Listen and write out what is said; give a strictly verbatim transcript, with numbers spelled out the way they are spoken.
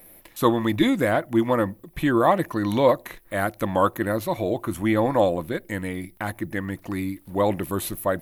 So when we do that, we want to periodically look at the market as a whole because we own all of it in a academically well-diversified